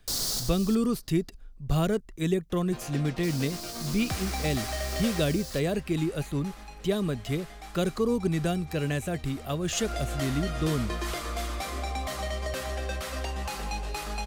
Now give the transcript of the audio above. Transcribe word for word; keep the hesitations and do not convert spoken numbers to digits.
बंगळुरू स्थित Bharat electronics लिमिटेडने BEL ही गाडी तयार केली असून त्यामध्ये कर्करोग निदान करण्यासाठी आवश्यक असलेली दोन